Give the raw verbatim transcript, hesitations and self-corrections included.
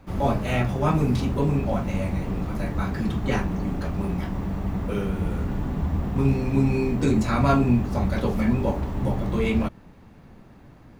อ่อนแอเพราะว่ามึงคิดว่ามึงอ่อนแอไงมึงเข้าใจปะคือทุกอย่างอยู่กับมึงอ่ะเออมึงมึงตื่นเช้ามามึงส่องกระจกไหมมึงบอกบอกกับตัวเองหน่อย